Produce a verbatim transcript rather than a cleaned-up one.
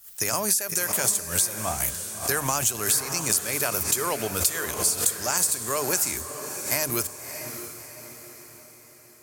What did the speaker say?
They always have their customers in mind. Their modular seating is made out of durable materials to last and grow with you. And with